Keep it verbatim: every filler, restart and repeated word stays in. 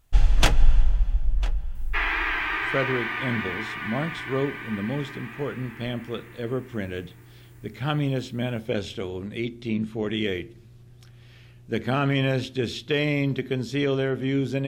Frederick Engels, Marx wrote in the most important pamphlet ever printed, the Communist Manifesto in eighteen forty-eight. The communists disdain to conceal their views in